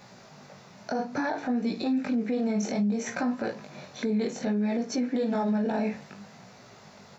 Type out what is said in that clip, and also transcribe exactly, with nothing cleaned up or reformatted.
Apart from the inconvenience and discomfort, he leads a relatively normal life.